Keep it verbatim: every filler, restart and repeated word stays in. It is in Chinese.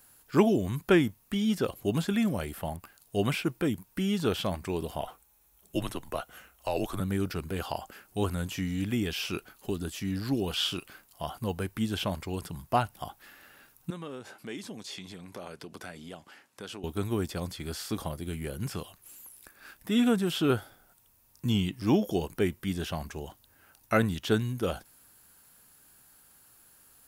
如果我们被逼着，我们是另外一方，我们是被逼着上桌的话，我们怎么办啊？我可能没有准备好，我可能居于劣势或者居于弱势啊，那我被逼着上桌怎么办啊？那么每一种情形大概都不太一样，但是我跟各位讲几个思考的一个原则。第一个就是，你如果被逼着上桌，而你真的